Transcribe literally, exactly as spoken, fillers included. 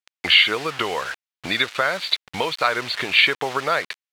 Shill Adore. Need it fast? Most items can ship overnight.